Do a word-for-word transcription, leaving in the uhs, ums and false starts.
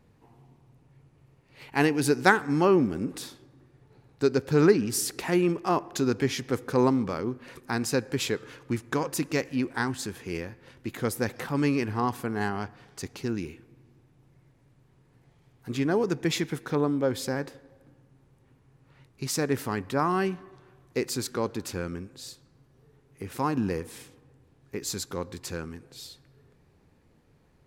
And it was at that moment that the police came up to the Bishop of Colombo and said, Bishop, we've got to get you out of here because they're coming in half an hour to kill you. And do you know what the Bishop of Colombo said? He said, if I die, it's as God determines. If I live, it's as God determines.